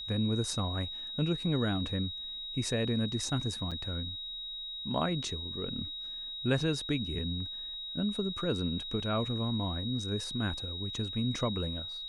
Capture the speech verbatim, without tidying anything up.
Then with a sigh, and looking around him, he said in a dissatisfied tone, "My children, let us begin, and for the present put out of our minds this matter which has been troubling us.